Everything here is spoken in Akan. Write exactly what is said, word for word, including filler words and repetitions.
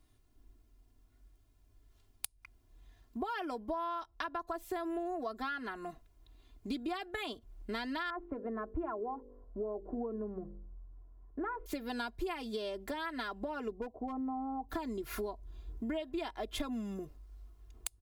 Bọ́ọ̀lù bọ́ abakɔsɛmu wɔ Ghana no. Dibia bɛn na na Stephen Appiah wɔ wɔ kuo no mu. Na Stephen Appiah yɛ Ghana bọ́ọ̀lù bokuo no kanifoɔ. Brebia atwa mu.